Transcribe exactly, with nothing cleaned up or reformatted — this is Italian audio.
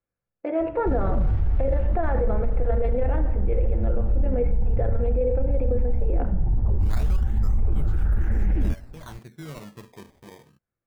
In realtà no, in realtà devo ammettere la mia ignoranza e dire che non l'ho proprio mai sentita, non ho idea proprio di cosa sia. Allora, anche tu hai un percorso